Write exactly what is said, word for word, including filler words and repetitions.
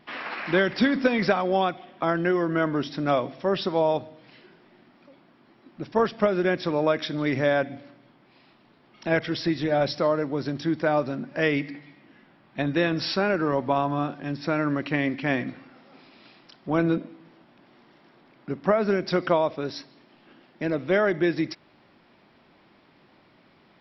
There are two things I want our newer members to know. First of all, the first presidential election we had after C G I started was in two thousand eight, and then Senator Obama and Senator McCain came. When the, the president took office in a very busy time,